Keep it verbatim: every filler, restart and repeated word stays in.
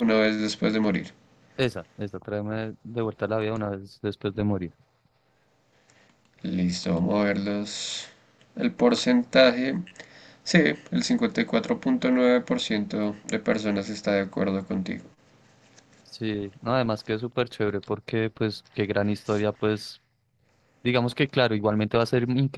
una vez después de morir. Esa, esa, tráeme de vuelta a la vida una vez después de morir. Listo, vamos a ver los, el porcentaje. Sí, el cincuenta y cuatro punto nueve por ciento de personas está de acuerdo contigo. Sí, no, además que es súper chévere porque, pues, qué gran historia, pues, digamos que, claro, igualmente va a ser increíble